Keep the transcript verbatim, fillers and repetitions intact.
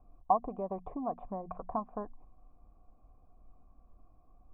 altogether too much married for comfort.